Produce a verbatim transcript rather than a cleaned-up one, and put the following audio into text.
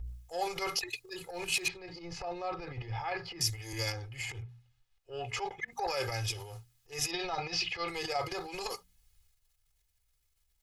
on dört yaşındaki, on üç yaşındaki insanlar da biliyor. Herkes biliyor yani, düşün. O çok büyük olay bence bu. Ezel'in annesi Kör Melih abi de bunu